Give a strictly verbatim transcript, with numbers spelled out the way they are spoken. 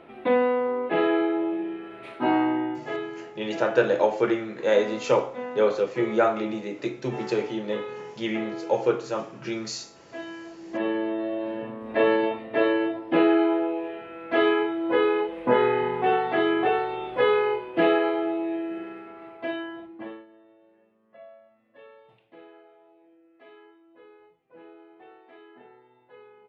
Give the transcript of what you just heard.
Then he started like offering, uh, as in shop, there was a few young ladies, they take two pictures of him, then give him, offered some drinks.